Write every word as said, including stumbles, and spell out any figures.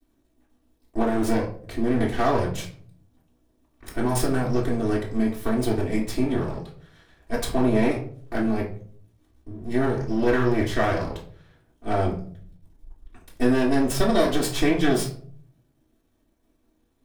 when I was at community college, I'm also not looking to like make friends with an eighteen year old. At twenty-eight, I'm like, you're literally a child. Um, and then, then some of that just changes